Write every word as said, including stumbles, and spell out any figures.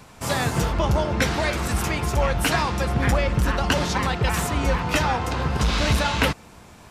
Behold the grace, it speaks for itself as we wade to the ocean like a sea of kelp.